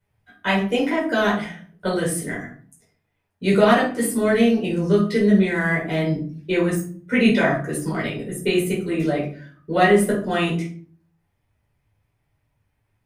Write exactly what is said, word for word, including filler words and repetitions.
I think I've got a listener. You got up this morning, you looked in the mirror, and it was pretty dark this morning. It was basically like, what is the point